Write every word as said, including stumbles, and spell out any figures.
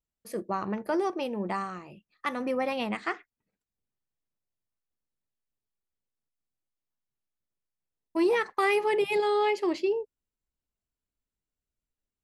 รู้สึกว่ามันก็เลือกเมนูได้อ่ะน้องบิวว่าได้ไงนะคะอุ้ยอยากไปพอดีเลยโฉชิ่ง